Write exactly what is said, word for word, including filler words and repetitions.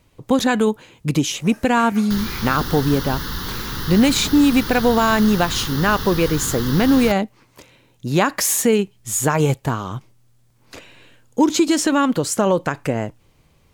pořadu Když vypráví nápověda. Dnešní vypravování vaší nápovědy se jmenuje Jaksi zajetá. Určitě se vám to stalo také.